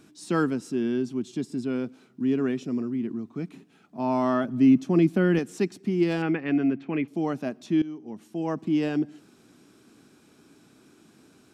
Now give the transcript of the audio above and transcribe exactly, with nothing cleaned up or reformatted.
services, which just as a reiteration, I'm going to read it real quick, are the twenty-third at six p.m. and then the twenty-fourth at two or four p.m.